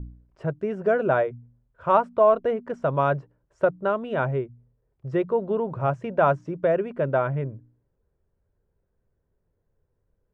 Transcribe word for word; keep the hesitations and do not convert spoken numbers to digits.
छत्तीसगढ़ लाइ ख़ासि तौर ते हिक समाज सतनामी आहे, जेको गुरु घासीदास जी पैरवी कंदा आहिनि।